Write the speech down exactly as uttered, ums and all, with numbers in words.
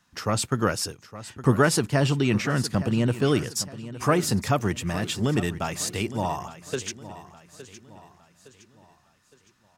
Trust Progressive. Trust Progressive. Progressive Casualty Insurance Company and Affiliates. Price and coverage match limited by state law.